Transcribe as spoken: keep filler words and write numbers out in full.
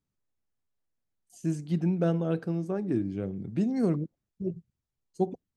Siz gidin, ben arkanızdan geleceğim. Bilmiyorum. Çok